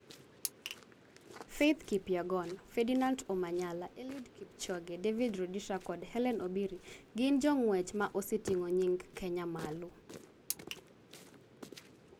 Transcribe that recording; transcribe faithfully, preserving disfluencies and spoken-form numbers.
Faith Kipyegon, Ferdinand Omanyala, Eliud Kipchoge, David Rudisha kod Hellen Obiri gin jong'wech ma oseting'o nying Kenya malo.